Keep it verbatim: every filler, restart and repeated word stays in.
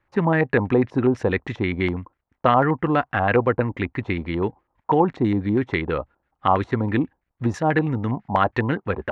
ആവശ്യമായ ടെംപ്ലേറ്റ്സുകൾ സെലക്ട് ചെയ്യുകയും താഴോട്ടുള്ള arrow button click ചെയ്യുകയോ കോൾ ചെയ്യുകയോ ചെയ്ത് ആവശ്യമെങ്കിൽ വിസാർഡിൽ നിന്നും മാറ്റങ്ങൾ വരുത്താം.